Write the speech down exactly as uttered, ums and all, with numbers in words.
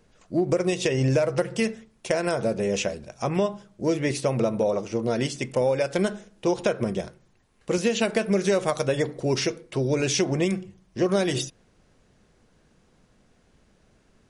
U bir necha yillardirki Kanadada yashaydi, ammo O'zbekiston bilan bog'liq jurnalistik faoliyatini to'xtatmagan. Prezident Shavkat Mirziyoyev haqidagi qo'shiq tug'ilishi uning jurnalistik